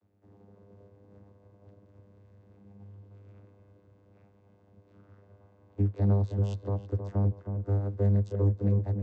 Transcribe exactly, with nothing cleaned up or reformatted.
You can also stop the trunk uh, when it's opening and